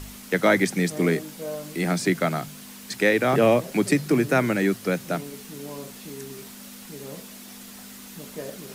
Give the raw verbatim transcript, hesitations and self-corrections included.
Ja kaikista niistä tuli ihan sikana skeidaa. Mutta sitten tuli tämmönen juttu, että